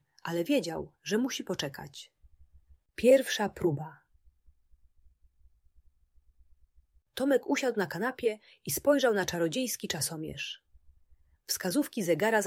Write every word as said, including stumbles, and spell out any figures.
ale wiedział, że musi poczekać. Pierwsza próba. Tomek usiadł na kanapie i spojrzał na czarodziejski czasomierz. Wskazówki zegara